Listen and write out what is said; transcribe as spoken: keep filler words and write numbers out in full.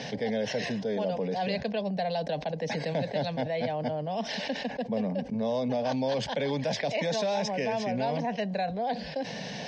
Porque en el ejército y bueno, en la policía. Habría que preguntar a la otra parte si te metes la medalla o no, ¿no? Bueno, no, no hagamos preguntas capciosas. Eso, vamos, que vamos, si no... vamos a centrarnos.